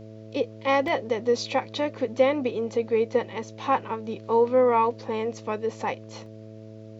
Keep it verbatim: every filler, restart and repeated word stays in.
It added that the structure could then be integrated as part of the overall plans for the site.